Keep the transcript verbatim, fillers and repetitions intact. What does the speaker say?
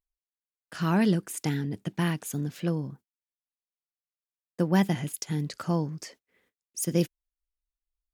Kara looks down at the bags on the floor. The weather has turned cold, so they've